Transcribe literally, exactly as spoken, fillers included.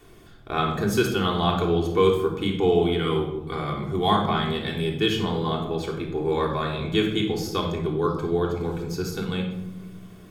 um, consistent unlockables, both for people, you know, um, who aren't buying it, and the additional unlockables for people who are buying it, and give people something to work towards more consistently.